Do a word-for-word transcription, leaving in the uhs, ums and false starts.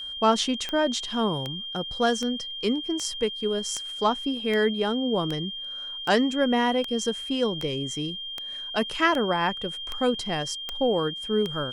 While she trudged home, a pleasant, inconspicuous, fluffy-haired young woman, undramatic as a field daisy, a cataract of protest poured through her.